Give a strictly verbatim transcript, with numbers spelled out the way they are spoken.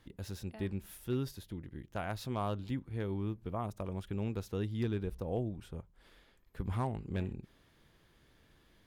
Altså sådan, ja. Det er den fedeste studieby. Der er så meget liv herude. Bevares, der er der måske nogen, der stadig higer lidt efter Aarhus og København, men